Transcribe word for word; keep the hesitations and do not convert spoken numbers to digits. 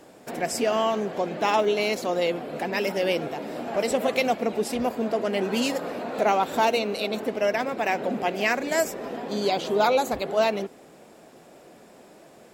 Administración, contables o de canales de venta. Por eso fue que nos propusimos junto con el B I D trabajar en, en este programa para acompañarlas y ayudarlas a que puedan